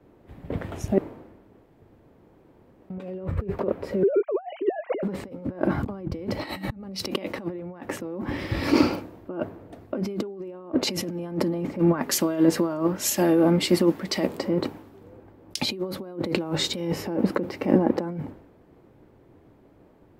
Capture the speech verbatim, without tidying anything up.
So look, we've got to other thing that I did. I managed to get covered in wax oil, but I did all the arches and the underneath in wax oil as well, so um, she's all protected. She was welded last year, so it was good to get that done.